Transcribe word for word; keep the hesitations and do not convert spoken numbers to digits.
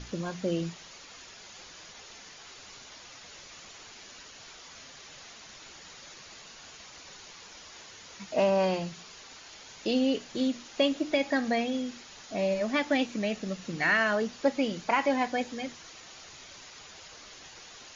Te matei. É, e, e tem que ter também é, um reconhecimento no final. E, tipo assim, pra ter o reconhecimento,